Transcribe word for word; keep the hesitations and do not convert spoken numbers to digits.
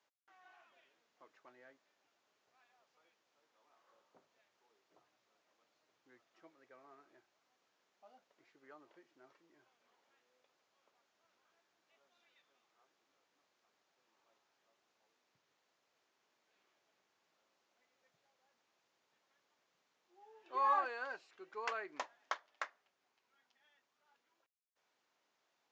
About twenty-eight. You're chomping the gun on, aren't you? Oh, you should be on the pitch now, shouldn't you? Oh yes, good goal, Aiden.